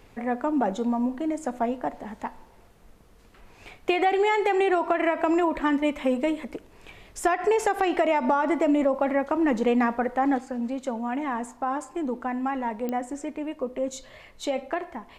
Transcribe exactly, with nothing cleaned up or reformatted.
રકમ બાજુમાં મૂકીને સફાઈ કરતા હતા। તે દરમિયાન તેમની રોકડ રકમની ઉઠાંતરી થઈ ગઈ હતી। શર્ટની સફાઈ કર્યા બાદ તેમની રોકડ રકમ નજરે ના પડતા નરસિંહજી ચૌહાણે આસપાસની દુકાનમાં લાગેલા સીસીટીવી ફૂટેજ ચેક કરતા